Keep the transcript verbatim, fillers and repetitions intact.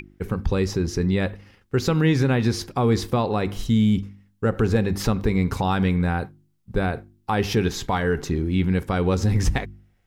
different places. And yet, for some reason, I just always felt like he represented something in climbing that that I should aspire to, even if I wasn't exactly